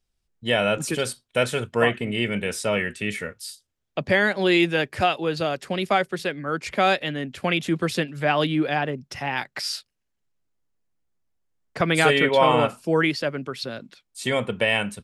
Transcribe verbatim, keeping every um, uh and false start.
Yeah, that's just, just that's just breaking even to sell your t-shirts. Apparently the cut was a twenty-five percent merch cut and then twenty-two percent value added tax. Coming so out to a total want, of forty-seven percent. So you want the band to